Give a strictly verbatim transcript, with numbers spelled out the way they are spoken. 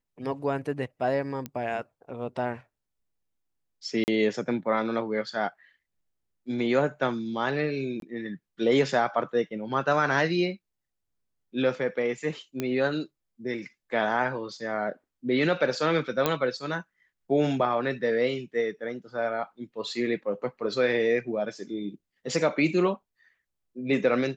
unos guantes de Spider-Man para rotar. Sí, esa temporada no la jugué, o sea, me iba tan mal en, en el play, o sea, aparte de que no mataba a nadie, los F P S me iban del carajo, o sea, veía una persona, me enfrentaba a una persona, pum, bajones de veinte, treinta, o sea, era imposible, y por, pues, por eso dejé de jugar ese, ese capítulo, literalmente